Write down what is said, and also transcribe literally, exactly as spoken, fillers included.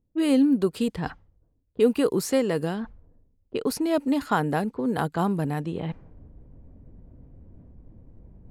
وہ علم دکھی تھا کیونکہ اسے لگا کہ اس نے اپنے خاندان کو ناکام بنا دیا ہے۔